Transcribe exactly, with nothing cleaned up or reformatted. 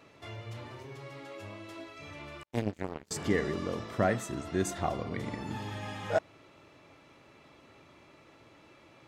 Enjoy scary low prices this Halloween.